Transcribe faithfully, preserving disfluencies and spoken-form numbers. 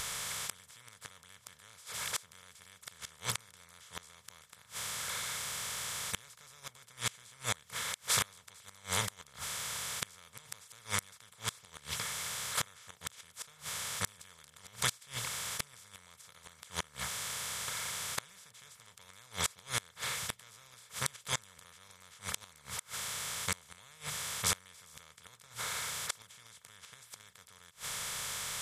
Полетим на корабле «Пегас» собирать редкие животные для нашего зоопарка. Я сказал об этом еще зимой, сразу после Нового года, и заодно поставил несколько условий. Хорошо учиться, не делать глупостей и не заниматься авантюрами. Алиса честно выполняла условия, и, казалось, ничто не угрожало нашим планам. Но в мае, за месяц до отлета, случилось происшествие, которое...